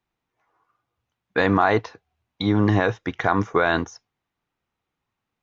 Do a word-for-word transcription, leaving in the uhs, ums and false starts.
They might even have become friends.